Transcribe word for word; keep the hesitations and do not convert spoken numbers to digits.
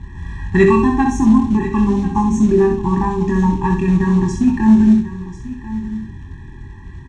Dari kota tersebut berpenumpang sembilan orang dalam agenda meresmikan